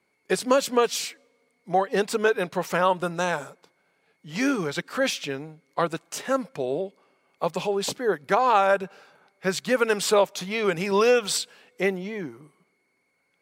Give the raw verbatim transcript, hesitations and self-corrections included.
It's much, much more intimate and profound than that. You, as a Christian, are the temple of the Holy Spirit. God has given himself to you, and he lives in you.